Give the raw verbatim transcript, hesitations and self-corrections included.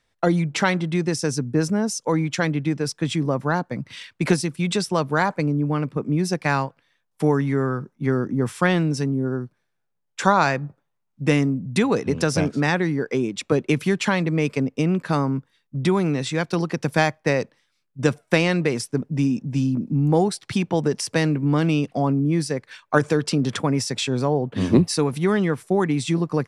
Are you trying to do this as a business, or are you trying to do this because you love rapping? Because if you just love rapping and you want to put music out for your your your friends and your tribe, then do it. It doesn't Thanks. matter your age. But if you're trying to make an income doing this, you have to look at the fact that the fan base, the the the most people that spend money on music are thirteen to twenty-six years old. Mm-hmm. So if you're in your forties, you look like